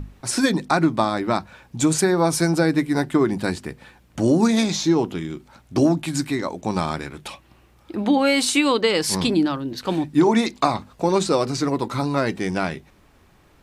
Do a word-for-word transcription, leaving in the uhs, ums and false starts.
すでにある場合は、女性は潜在的な脅威に対して防衛しようという動機づけが行われると。防衛しようで好きになるんですか、うん、もっとよりあこの人は私のことを考えていない、